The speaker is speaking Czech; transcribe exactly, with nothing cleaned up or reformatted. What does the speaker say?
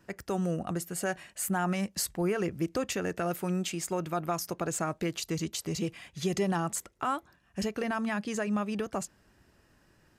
K tomu, abyste se s námi spojili, vytočili telefonní číslo dva dva jedna pět pět čtyři čtyři jedenáct a řekli nám nějaký zajímavý dotaz.